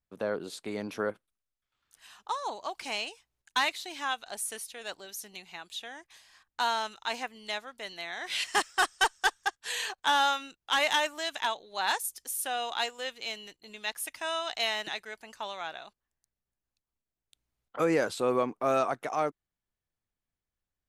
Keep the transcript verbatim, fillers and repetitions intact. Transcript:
there at the skiing trip. Oh, okay. I actually have a sister that lives in New Hampshire. Um, I have never been there. Um, I, I live out west, so I live in New Mexico and I grew up in Colorado. Oh yeah, so um, uh, I, I